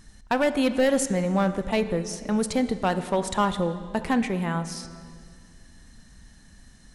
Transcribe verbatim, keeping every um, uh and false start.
I read the advertisement in one of the papers and was tempted by the false title, A Country House.